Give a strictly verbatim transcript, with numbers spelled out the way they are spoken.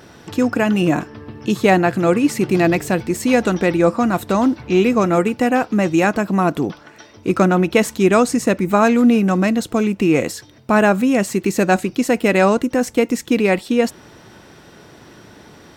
και η Ουκρανία. Είχε αναγνωρίσει την ανεξαρτησία των περιοχών αυτών λίγο νωρίτερα με διάταγμά του. Οικονομικές κυρώσεις επιβάλλουν οι Ηνωμένες Πολιτείες. Παραβίαση της εδαφικής ακεραιότητας και της κυριαρχίας